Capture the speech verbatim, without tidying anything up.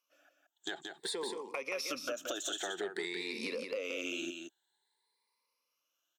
Yeah, yeah. So, so I guess I guess the best place to start would be, you know, a